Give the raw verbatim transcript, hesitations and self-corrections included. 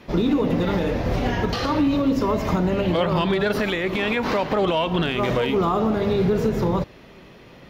Lead हो चुके ना मेरे, तो तब ये वाली सॉस खाने में। और हम इधर से लेके आएंगे, प्रॉपर व्लॉग बनाएंगे भाई, व्लॉग बनाएंगे इधर से सॉस